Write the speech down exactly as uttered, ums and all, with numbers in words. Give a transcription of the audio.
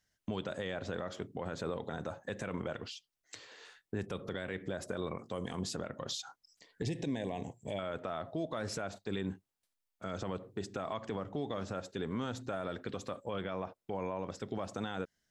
muita E R C kaksikymmentä-pohjaisia tokeneita Ethereum-verkossa. Ja sitten totta kai Ripple ja Stellar toimii omissa verkoissaan. Ja sitten meillä on äh, tämä kuukausisäästötilin. Äh, sä voit pistää aktivoida kuukausisäästötilin myös täällä, eli tuosta oikealla puolella olevasta kuvasta näet,